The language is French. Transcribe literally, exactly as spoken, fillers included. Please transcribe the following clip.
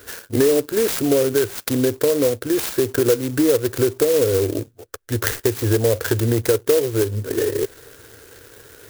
Mais en plus, moi, ce qui m'étonne en plus, c'est que la Libye, avec le temps, euh, plus précisément après deux mille quatorze,